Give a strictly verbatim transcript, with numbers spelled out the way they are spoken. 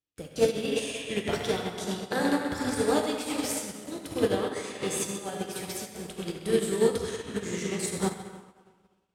Calais, le parquet a requis un an de prison avec sursis contre l'un et six mois avec sursis contre les deux autres. Le jugement sera